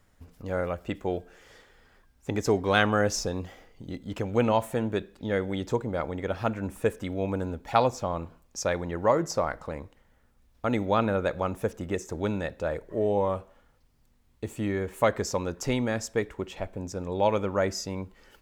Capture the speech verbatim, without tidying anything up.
You know, like people think it's all glamorous and you, you can win often, but you know, when you're talking about when you've got one hundred fifty women in the peloton, say when you're road cycling, only one out of that one hundred fifty gets to win that day. Or if you focus on the team aspect, which happens in a lot of the racing,